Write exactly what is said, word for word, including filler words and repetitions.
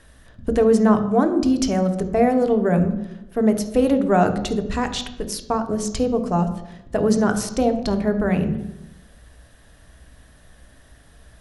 But there was not one detail of the bare little room, from its faded rug to the patched but spotless tablecloth, that was not stamped on her brain.